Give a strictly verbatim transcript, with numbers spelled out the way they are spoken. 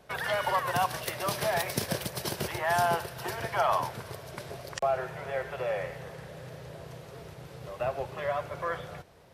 Sample up and out, but she's okay. She has two to go. Rider through there today. So that will clear out the first